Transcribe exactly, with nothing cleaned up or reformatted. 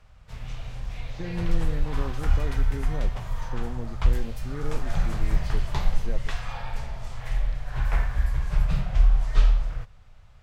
Тем не менее, мы должны также признать, что во многих районах мира усиливается взятость.